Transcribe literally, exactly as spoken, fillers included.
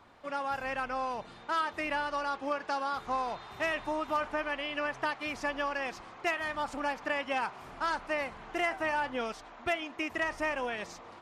Una barrera no, ha tirado la puerta abajo. El fútbol femenino está aquí, señores. Tenemos una estrella. Hace trece años, veintitrés héroes.